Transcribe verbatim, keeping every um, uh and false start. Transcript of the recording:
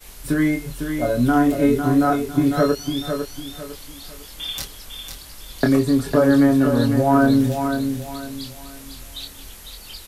Three, three, uh, nine, eight, nine, not be covered, be covered, be covered, be covered. Amazing Spider-Man number one, one, one, one.